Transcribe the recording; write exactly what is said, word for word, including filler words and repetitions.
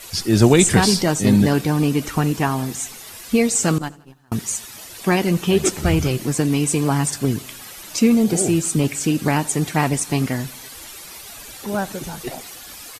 is a waitress. Scotty doesn't know donated twenty dollars. Here's some money. Fred and Kate's playdate was amazing last week. Tune in to oh. see Snakes eat rats and Travis finger. We'll have to talk about it.